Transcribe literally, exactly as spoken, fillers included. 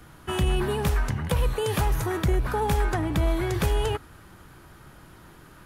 कहती है खुद को बदल